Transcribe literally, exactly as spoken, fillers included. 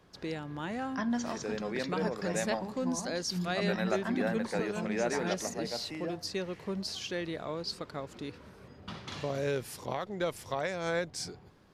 Bea Meyer. Anders ausgedrückt, ich mache Konzeptkunst als freie bildende Künstlerin. Das heißt, ich produziere Kunst, stelle die aus, verkaufe die. Weil Fragen der Freiheit